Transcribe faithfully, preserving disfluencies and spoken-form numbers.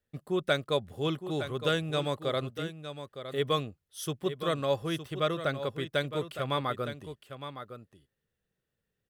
ଙ୍କୁ ତାଙ୍କ ଭୁଲ୍‌କୁ ହୃଦୟଙ୍ଗମ କରନ୍ତି ଏବଂ ସୁପୁତ୍ର ନ ହୋଇଥିବାରୁ ତାଙ୍କ ପିତାଙ୍କୁ କ୍ଷମା ମାଗନ୍ତି ।